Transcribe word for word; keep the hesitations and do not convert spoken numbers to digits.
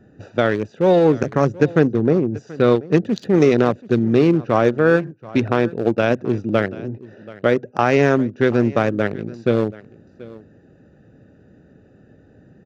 various roles across different domains. So, interestingly enough, the main driver behind all that is learning, right? I am driven by learning. So,